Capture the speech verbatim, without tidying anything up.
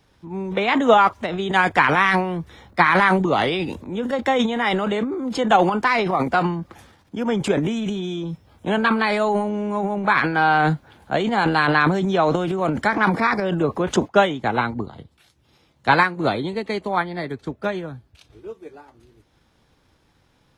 bé được, tại vì là cả làng cả làng bưởi, những cái cây như này nó đếm trên đầu ngón tay, khoảng tầm như mình chuyển đi thì năm nay ông, ông, ông bạn ấy là là làm hơi nhiều thôi, chứ còn các năm khác được có chục cây cả làng bưởi. Cả làng bưởi những cái cây to như này được chục cây rồi. Nước Việt Nam